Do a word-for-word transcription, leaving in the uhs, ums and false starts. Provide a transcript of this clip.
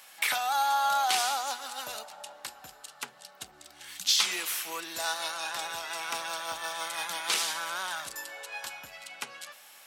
cup, cheerful life.